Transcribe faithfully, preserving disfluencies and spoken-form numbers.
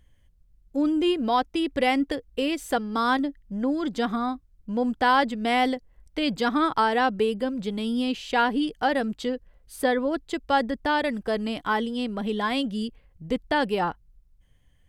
उं'दी मौती परैंत्त एह् सम्मान नूरजहां, मुमताज महल ते जहांआरा बेगम जनेहियें शाही हरम च सर्वोच्च पद धारण करने आह्‌लियें महिलाएं गी दित्ता गेआ।